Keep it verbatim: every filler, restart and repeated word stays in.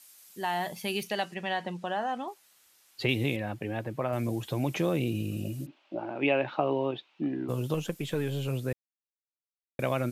La, ¿Seguiste la primera temporada, no? Sí, sí, la primera temporada me gustó mucho y había dejado los dos episodios esos de grabaron